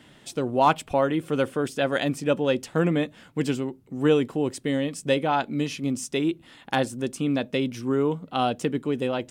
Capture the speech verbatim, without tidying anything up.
their watch party for their first ever N C double A tournament, which is a really cool experience. They got Michigan State as the team that they drew. Uh, typically, they like